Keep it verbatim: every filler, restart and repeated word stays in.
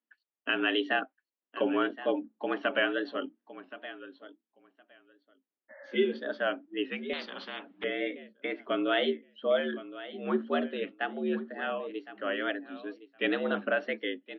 Analiza cómo, cómo, cómo está pegando el sol, cómo está pegando el sol, cómo está pegando el sol. Sí, o sea, o sea dicen que, o sea, que, que cuando hay sol cuando hay muy fuerte y está muy despejado, dicen que va a llover. Entonces, tienen una frase que,